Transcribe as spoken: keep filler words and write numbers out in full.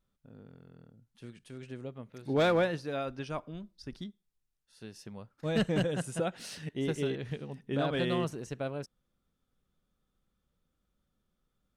Euh, tu, veux que, tu veux que je développe un peu? Ouais, ouais. Déjà, on, c'est qui? C'est, c'est moi. Ouais, c'est ça. Et, ça, et, et, on, et bah non, après, mais... non, c'est, c'est pas vrai.